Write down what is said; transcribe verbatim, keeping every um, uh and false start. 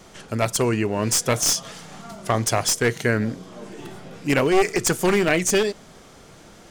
and that's all you want. That's fantastic. And you know, it, it's a funny night.